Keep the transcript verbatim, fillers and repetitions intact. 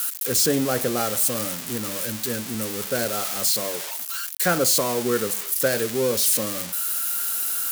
it seemed like a lot of fun, you know. And then, you know, with that, I, I saw, kind of saw where the that it was fun.